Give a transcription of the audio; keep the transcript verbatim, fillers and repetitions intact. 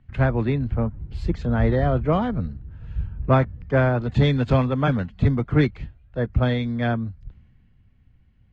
travelled in for six and eight hours driving. Like uh, the team that's on at the moment, Timber Creek, they're playing um,